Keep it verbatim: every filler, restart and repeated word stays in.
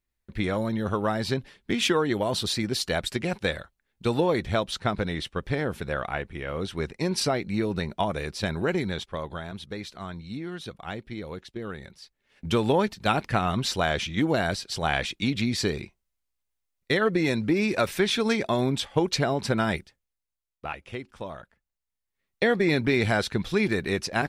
I P O on your horizon? Be sure you also see the steps to get there. Deloitte helps companies prepare for their I P Os with insight-yielding audits and readiness programs based on years of I P O experience. Deloitte.com slash US slash EGC. Airbnb officially owns Hotel Tonight by Kate Clark. Airbnb has completed its acquisition